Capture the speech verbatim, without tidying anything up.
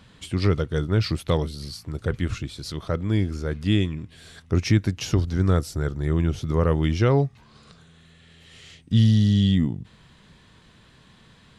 Уже такая, знаешь, усталость, накопившаяся с выходных, за день. Короче, это часов двенадцать, наверное. Я у него со двора выезжал. И